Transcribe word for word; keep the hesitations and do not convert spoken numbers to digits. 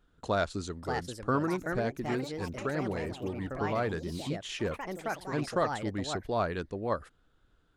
Classes of goods, Classes of permanent, goods, packages, packages, and, and tramways will be provided in each ship, and trucks will, and trucks will be supplied at the wharf.